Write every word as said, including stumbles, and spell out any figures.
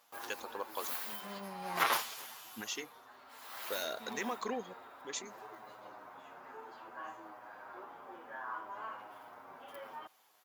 ده تعتبر قذى. ماشي، فدي مكروهه. ماشي،